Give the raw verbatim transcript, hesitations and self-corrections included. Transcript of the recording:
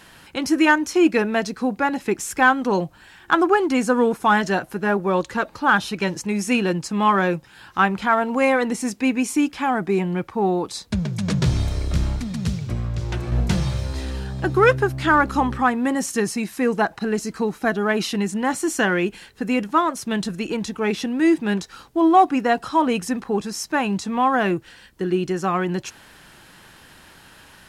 into the Antigua medical benefits scandal. And the Windies are all fired up for their World Cup clash against New Zealand tomorrow. I'm Karen Weir and this is B B C Caribbean Report. A group of CARICOM Prime Ministers who feel that political federation is necessary for the advancement of the integration movement will lobby their colleagues in Port of Spain tomorrow. The leaders are in the